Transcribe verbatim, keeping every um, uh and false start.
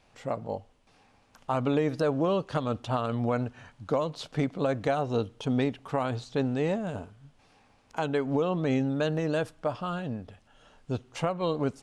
trouble. I believe there will come a time when God's people are gathered to meet Christ in the air. And it will mean many left behind. The trouble with